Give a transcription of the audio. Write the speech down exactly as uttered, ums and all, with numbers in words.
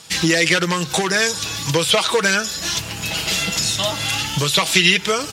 Il y a également Colin. Bonsoir Colin. Bonsoir. Bonsoir Philippe.